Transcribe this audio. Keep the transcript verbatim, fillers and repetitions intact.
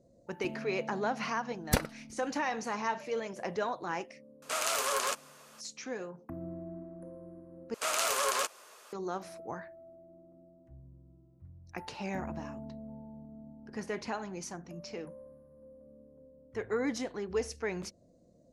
what they create. I love having them. Sometimes I have feelings I don't like. It's true. But I feel love for. I care about. Because they're telling me something too. They're urgently whispering to